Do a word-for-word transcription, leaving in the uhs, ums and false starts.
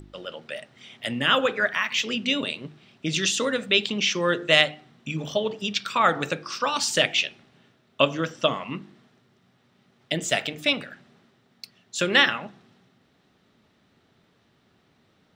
a little bit. And now what you're actually doing is you're sort of making sure that you hold each card with a cross section of your thumb and second finger. So now